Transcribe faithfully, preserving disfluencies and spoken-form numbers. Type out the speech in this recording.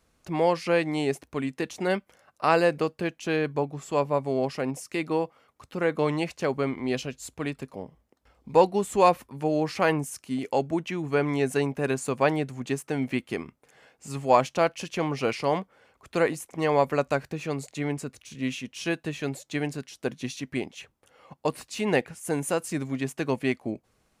może nie jest polityczny, ale dotyczy Bogusława Wołoszańskiego, którego nie chciałbym mieszać z polityką. Bogusław Wołoszański obudził we mnie zainteresowanie dwudziestym wiekiem, zwłaszcza trzecią Rzeszą, która istniała w latach tysiąc dziewięćset trzydziesty trzeci do tysiąc dziewięćset czterdziesty piąty. Odcinek Sensacje dwudziestego wieku